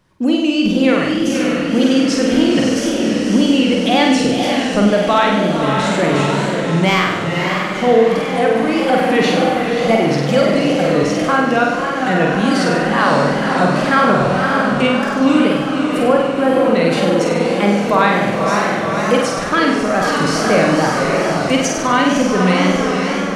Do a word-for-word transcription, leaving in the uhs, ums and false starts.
We need hearings. We need subpoenas. We need answers from the Biden administration now. Hold every official that is guilty of misconduct and abuse of power accountable, including Ford resignations and firings. It's time for us to stand up. It's time to demand